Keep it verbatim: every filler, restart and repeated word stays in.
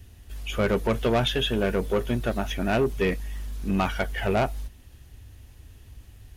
Su aeropuerto base es el Aeropuerto Internacional de Majachkalá.